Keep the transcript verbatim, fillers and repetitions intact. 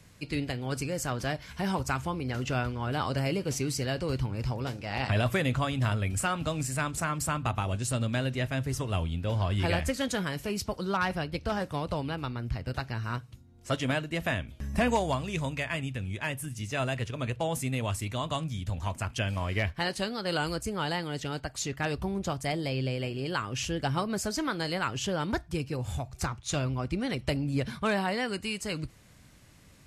斷定我自己嘅細路仔喺學習方面有障礙啦，我哋喺呢個小時咧都會同你討論嘅。係啦，歡迎你 call in 下零三九五四三三三八八，或者上到 Melody F M Facebook 留言都可以嘅。係啦，即將進行 Facebook Live， 亦都喺嗰度咧問問題都得㗎吓。守住 Melody F M， 聽過王力宏嘅《愛你等於愛自己》之後呢，繼續今日嘅波士你話事講一講兒童學習障礙嘅。係啦，除咗我哋兩個之外呢，我哋仲有特殊教育工作者李李李李老師噶。好，咁啊，首先問下李老師啦，乜嘢叫學習障礙？點樣嚟定義啊？我哋喺呢嗰啲即係。